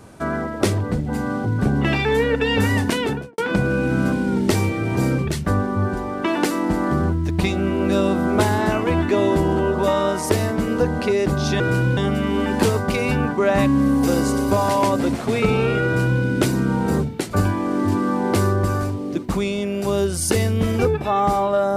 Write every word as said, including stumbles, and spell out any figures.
The king of Marigold was in the kitchen cooking breakfast for the queen. The queen was in the parlor